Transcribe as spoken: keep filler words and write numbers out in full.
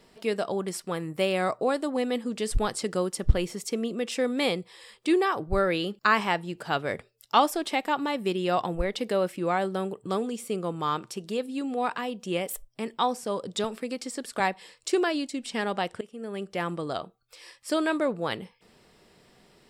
you're the oldest one there, or the women who just want to go to places to meet mature men, do not worry, I have you covered. Also, check out my video on where to go if you are a lon- lonely single mom to give you more ideas. And also, don't forget to subscribe to my YouTube channel by clicking the link down below. So number one,